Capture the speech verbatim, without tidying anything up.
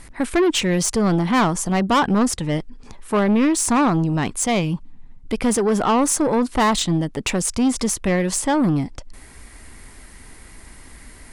Her furniture is still in the house, and I bought most of it, for a mere song, you might say, because it was all so old-fashioned that the trustees despaired of selling it.